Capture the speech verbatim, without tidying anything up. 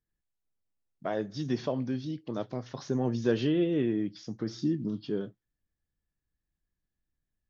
Bah, elle dit des formes de vie qu'on n'a pas forcément envisagées et qui sont possibles. Donc, euh,